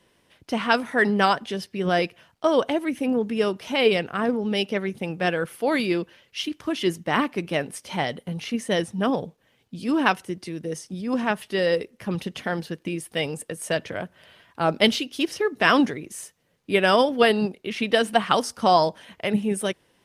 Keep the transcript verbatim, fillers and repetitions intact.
to have her not just be like, oh, everything will be okay and I will make everything better for you. She pushes back against Ted and she says, no, you have to do this. You have to come to terms with these things, et cetera. Um, and she keeps her boundaries, you know, when she does the house call and he's like,